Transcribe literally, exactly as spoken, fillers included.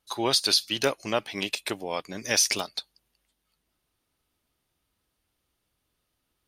Kurs des wieder unabhängig gewordenen Estland.